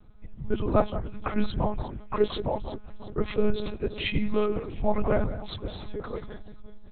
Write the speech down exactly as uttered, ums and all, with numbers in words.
Middle Latin crispons, crispons refers to the tuber phonogram specifically.